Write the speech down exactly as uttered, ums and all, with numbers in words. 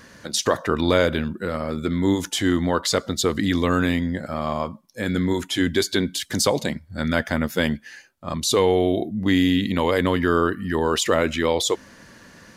instructor led, and uh, the move to more acceptance of e-learning uh, and the move to distant consulting and that kind of thing. Um, so we, you know, I know your your strategy also.